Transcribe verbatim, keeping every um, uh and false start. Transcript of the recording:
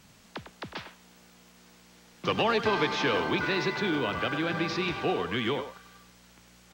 The Maury Povich Show, weekdays at two on W N B C four New York.